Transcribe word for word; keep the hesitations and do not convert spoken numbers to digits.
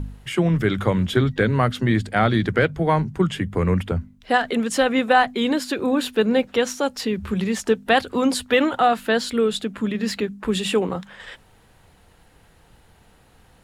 Velkommen til Danmarks mest ærlige debatprogram, Politik på en onsdag. Her inviterer vi hver eneste uge spændende gæster til politisk debat uden spin og fastlåste politiske positioner.